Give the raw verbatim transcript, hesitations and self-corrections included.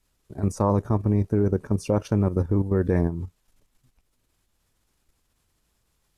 and saw the company through the construction of the Hoover Dam.